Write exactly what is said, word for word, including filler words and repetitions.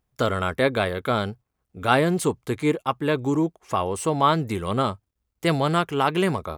तरणाट्या गायकान गायन सोंपतकीर आपल्या गुरूक फावोसो मान दिलो ना तें मनाक लागलें म्हाका.